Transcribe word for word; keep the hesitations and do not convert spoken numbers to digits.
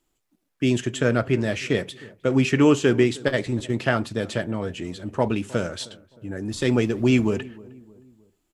beings could turn up in their ships, but we should also be expecting to encounter their technologies, and probably first, you know, in the same way that we would